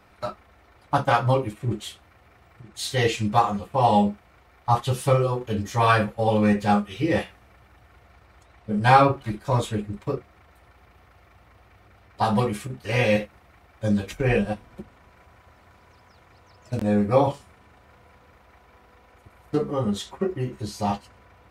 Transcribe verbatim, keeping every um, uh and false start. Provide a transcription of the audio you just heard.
at that multi-fruit station back on the farm, have to fill up and drive all the way down to here. But now, because we can put that multi-fruit there in the trailer, and there we go. Simple and as quickly as that,